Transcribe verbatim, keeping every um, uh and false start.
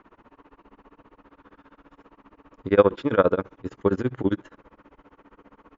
Я очень рада. Используй пульт.